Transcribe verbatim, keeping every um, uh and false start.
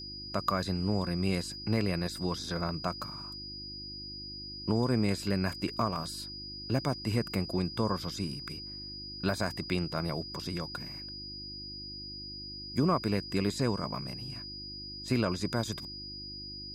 takaisin nuori mies neljännesvuosisadan takaa. Nuori mies lennähti alas, läpätti hetken kuin torsosiipi, läsähti pintaan ja upposi jokeen. Junapiletti oli seuraava menijä. Sillä olisi päässyt